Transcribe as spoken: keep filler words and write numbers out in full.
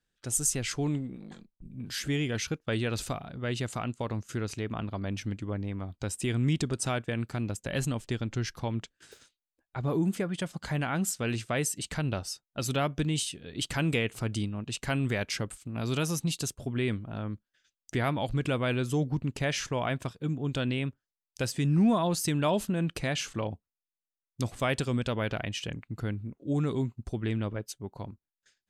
das ist ja schon ein schwieriger Schritt, weil ich ja, das, weil ich ja Verantwortung für das Leben anderer Menschen mit übernehme. Dass deren Miete bezahlt werden kann, dass der Essen auf deren Tisch kommt. Aber irgendwie habe ich davor keine Angst, weil ich weiß, ich kann das. Also da bin ich, ich kann Geld verdienen und ich kann Wert schöpfen. Also das ist nicht das Problem. Ähm, wir haben auch mittlerweile so guten Cashflow einfach im Unternehmen, dass wir nur aus dem laufenden Cashflow noch weitere Mitarbeiter einstellen könnten, ohne irgendein Problem dabei zu bekommen.